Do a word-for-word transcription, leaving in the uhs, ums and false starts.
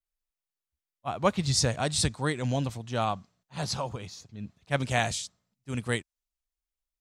Uh, what could you say? I just a great and wonderful job, as always. I mean, Kevin Cash doing a great